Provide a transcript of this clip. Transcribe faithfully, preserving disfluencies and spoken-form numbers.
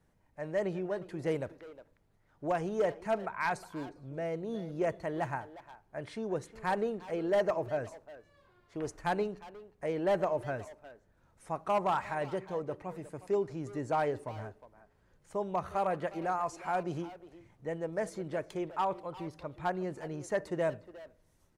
And then he went to Zainab. وَهِيَ تَمْعَسُ مَنِيَّةً لَهَا. And she was tanning a leather of hers. She was tanning a leather of hers. فَقَضَى حَاجَتَهُ. The Prophet fulfilled his desires from her. ثُمَّ خَرَجَ إِلَىٰ أَصْحَابِهِ. Then the messenger came out onto his companions and he said to them,